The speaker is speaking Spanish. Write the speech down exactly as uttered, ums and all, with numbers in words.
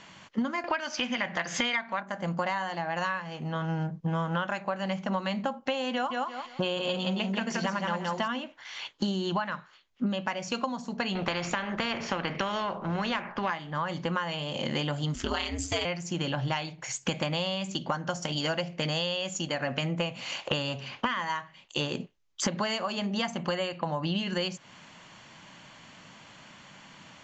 No me acuerdo si es de la tercera, cuarta temporada, la verdad, eh, no, no, no recuerdo en este momento, pero eh, en inglés creo que se llama Nosedive, y bueno, me pareció como súper interesante, sobre todo muy actual, ¿no? El tema de, de los influencers y de los likes que tenés y cuántos seguidores tenés y de repente, eh, nada, eh, se puede, hoy en día se puede como vivir de eso.